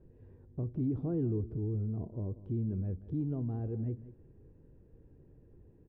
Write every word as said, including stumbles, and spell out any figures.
aki hajlott volna a kín, mert Kína már meg